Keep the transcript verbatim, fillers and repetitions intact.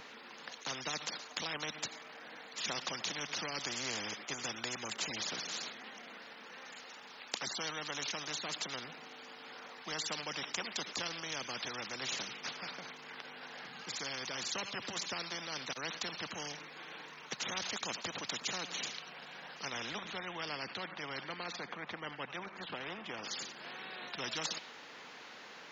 And that climate shall continue throughout the year in the name of Jesus. I saw a revelation this afternoon where somebody came to tell me about a revelation. He said, I saw people standing and directing people, a traffic of people to church. And I looked very well and I thought they were normal security men, but they were, these were angels. They were just